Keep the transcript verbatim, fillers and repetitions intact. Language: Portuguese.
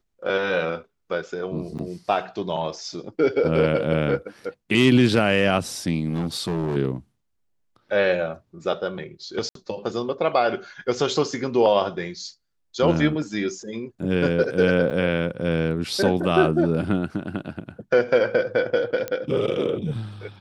É, vai ser um, um pacto nosso. É, é. Ele já é assim, não sou eu. É, exatamente. Eu estou fazendo meu trabalho. Eu só estou seguindo ordens. Já É, ouvimos isso, hein? é, é, é, é, os soldados.